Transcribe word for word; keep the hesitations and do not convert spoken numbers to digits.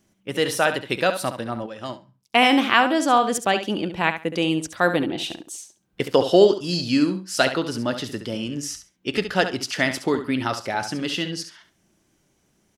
if they decide to pick up something on the way home. And how does all this biking impact the Danes' carbon emissions? If the whole E U cycled as much as the Danes, it could cut its transport greenhouse gas emissions